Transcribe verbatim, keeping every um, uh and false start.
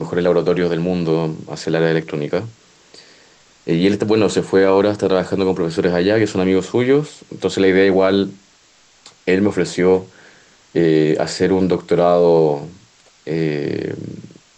mejores laboratorios del mundo hacia el área de electrónica. Eh, y él, bueno, se fue ahora, está trabajando con profesores allá que son amigos suyos. Entonces la idea igual, él me ofreció eh, hacer un doctorado eh,